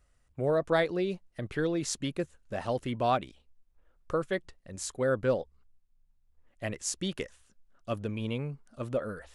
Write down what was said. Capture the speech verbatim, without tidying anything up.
More uprightly and purely speaketh the healthy body, perfect and square built, and it speaketh of the meaning of the earth.